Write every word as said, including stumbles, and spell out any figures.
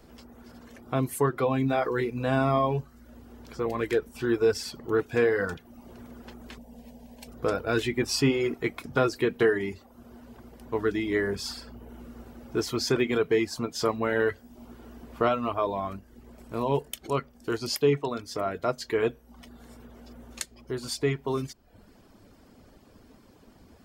I'm foregoing that right now because I want to get through this repair. But as you can see, it does get dirty over the years. This was sitting in a basement somewhere for I don't know how long. And oh, look, there's a staple inside. That's good. There's a staple inside.